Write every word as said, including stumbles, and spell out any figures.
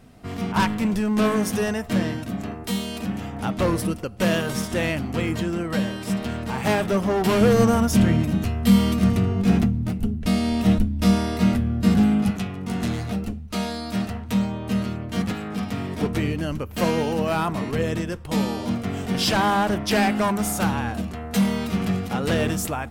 I can do most anything. I boast with the best and wager the rest. I have the whole world on a string. We'll be number four, I'm ready to pour a shot of Jack on the side. I let it slide